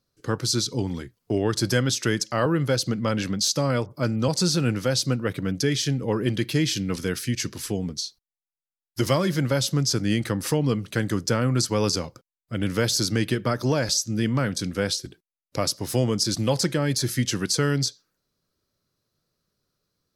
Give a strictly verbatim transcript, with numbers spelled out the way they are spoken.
purposes only, or to demonstrate our investment management style and not as an investment recommendation or indication of their future performance. The value of investments and the income from them can go down as well as up, and investors may get back less than the amount invested. Past performance is not a guide to future returns,